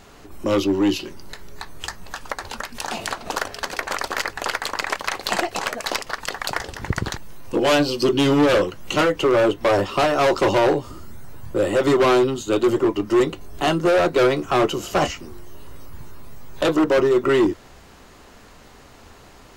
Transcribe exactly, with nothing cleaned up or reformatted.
Mosel Riesling. The wines of the New World, characterized by high alcohol. They're heavy wines, they're difficult to drink, and they are going out of fashion. Everybody agrees.